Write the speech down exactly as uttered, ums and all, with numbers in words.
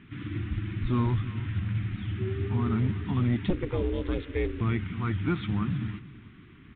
So on a, on a typical multi-speed bike like this one,